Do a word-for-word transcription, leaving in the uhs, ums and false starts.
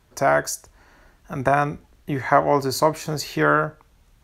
text, and then you have all these options here.